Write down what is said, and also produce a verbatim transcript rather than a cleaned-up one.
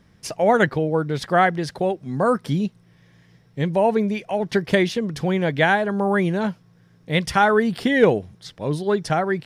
This article were described as, quote, murky, involving the altercation between a guy at a marina and Tyreek Hill. Supposedly, Tyreek